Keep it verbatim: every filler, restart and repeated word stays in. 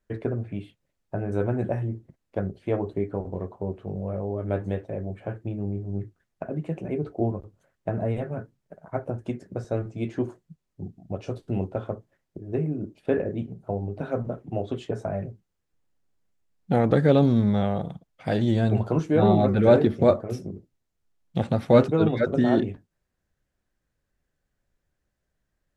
غير كده مفيش. يعني زمان الأهلي كان فيه أبو تريكة وبركات و- وعماد متعب ومش عارف مين ومين ومين. لا دي كانت لعيبة كورة. يعني أيامها حتى تيجي مثلا تيجي تشوف ماتشات المنتخب، ازاي الفرقة دي أو المنتخب ده ما وصلش كأس عالم. آه، ده كلام آه، حقيقي وما يعني. كانوش بياخدوا احنا دلوقتي مرتبات، في يعني ما كانوش وقت ما احنا في وقت كانوش بياخدوا مرتبات دلوقتي. عالية.